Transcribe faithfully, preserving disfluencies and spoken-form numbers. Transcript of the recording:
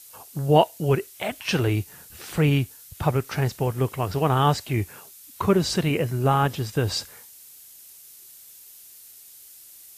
what would actually free public transport look like. So I want to ask you, could a city as large as this